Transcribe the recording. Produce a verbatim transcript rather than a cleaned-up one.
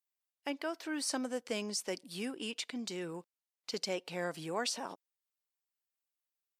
and go through some of the things that you each can do to take care of yourself.